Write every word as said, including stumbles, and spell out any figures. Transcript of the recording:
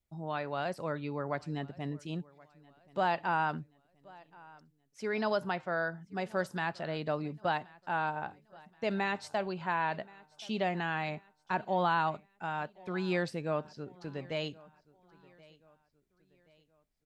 who I was, or you were watching the independent scene. But um, Serena was my first my first match at A E W. But uh, the match that we had, Cheetah and I, at All Out uh, three years ago to, to the date,